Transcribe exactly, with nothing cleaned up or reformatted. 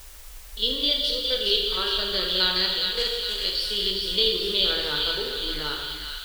Indian super league கால்பந்து அணியான Bengaluru F சியின் இணை உரிமையாளராகவும் உள்ளார்.